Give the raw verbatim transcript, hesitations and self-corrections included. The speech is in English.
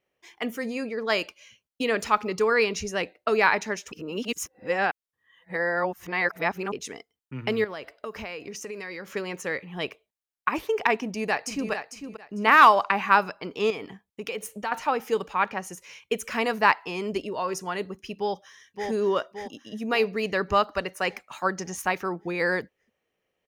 And for you, you're like, you know, talking to Dory and she's like, oh yeah, I charge twenty yeah, her engagement. Mm-hmm. And you're like, okay, you're sitting there, you're a freelancer, and you're like, I think I can do that too, do but, that too, but now I have an in. Like it's that's how I feel the podcast is. It's kind of that in that you always wanted with people who you might read their book, but it's like hard to decipher where